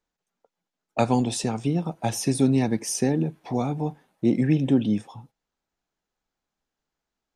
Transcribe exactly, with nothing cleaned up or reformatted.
Avant de servir, assaisonner avec sel, poivre et huile d'olive.